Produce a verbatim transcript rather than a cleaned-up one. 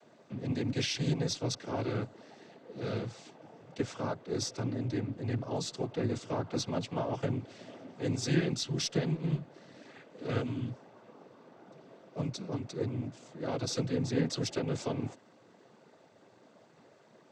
in dem Geschehen ist, was gerade äh, gefragt ist, dann in dem, in dem Ausdruck, der gefragt ist, manchmal auch in, in Seelenzuständen. Ähm, und, und in, ja, das sind eben Seelenzustände von